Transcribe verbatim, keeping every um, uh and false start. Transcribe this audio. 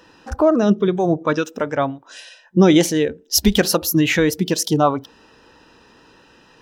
Хардкорный, он по-любому попадет в программу. Но если спикер, собственно, еще и спикерские навыки